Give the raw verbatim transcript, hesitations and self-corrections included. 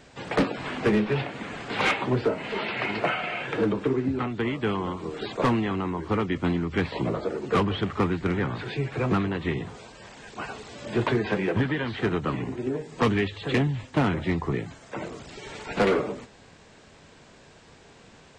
Pan Bellido wspomniał nam o chorobie pani Lucrezji. Oby szybko wyzdrowiała. Mamy nadzieję. Wybieram się do domu. Podwieźć cię? Tak, dziękuję.